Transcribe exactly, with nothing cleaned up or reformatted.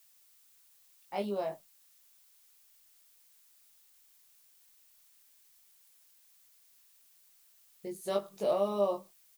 ايوه. بالظبط اه.